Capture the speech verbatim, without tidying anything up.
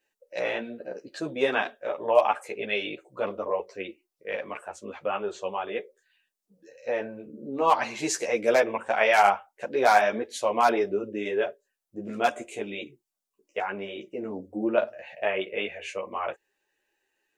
etoobiyana loo arkay inay ku gardarootay markaas madaxbannaanida Soomaaliya nooca heshiiska ay galeen marka ayaa ka dhigaya mid Soomaaliya doodeeda diplomatically yani inuu guula ay ay hesho maarag